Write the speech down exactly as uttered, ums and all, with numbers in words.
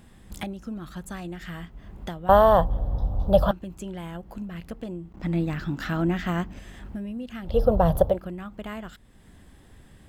อันนี้คุณหมอเข้าใจนะคะแต่ว่าในความเป็นจริงแล้วคุณบาสก็เป็นภรรยาของเขานะคะมันไม่มีทางที่คุณบาสจะเป็นคนนอกไปได้หรอก